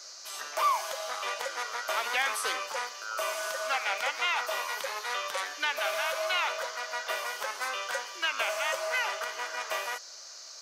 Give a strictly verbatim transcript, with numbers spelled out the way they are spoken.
I'm dancing. Na na na na. Na na na na. Na na na na.